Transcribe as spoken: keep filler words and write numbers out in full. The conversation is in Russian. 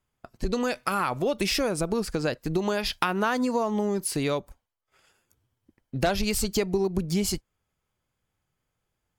Ты думаешь... А, вот еще я забыл сказать. Ты думаешь, она не волнуется, ёп. Даже если тебе было бы десять...